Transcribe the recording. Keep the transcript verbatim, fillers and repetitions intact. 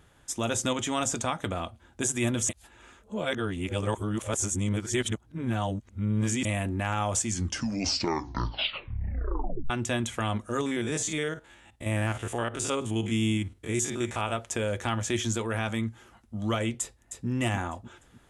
So let us know what you want us to talk about. This is the end of and now season two will start next. Content from earlier this year, and after four episodes, we'll be basically caught up to conversations that we're having right now.